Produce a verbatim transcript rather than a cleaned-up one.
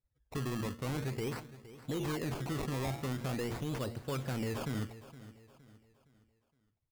could be more quantity, major institutional Western foundations like the Ford Foundation,